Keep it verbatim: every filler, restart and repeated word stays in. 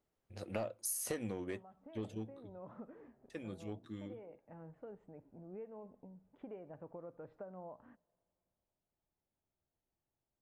なら、線の上、まあ、上、線、上空、線の線の上あの綺空、麗、あ、そうですね、上の綺麗なところと下の